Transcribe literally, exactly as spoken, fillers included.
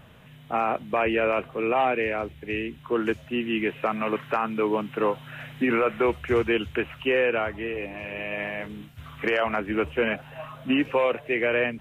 a Baia dal Collare e altri collettivi che stanno lottando contro il raddoppio del Peschiera, che eh, crea una situazione di forte carenza